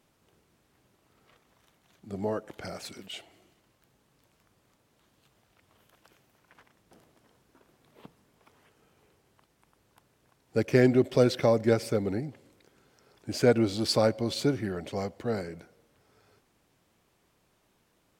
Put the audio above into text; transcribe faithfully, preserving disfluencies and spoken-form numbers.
The Mark passage. They came to a place called Gethsemane. He said to his disciples, "Sit here until I prayed."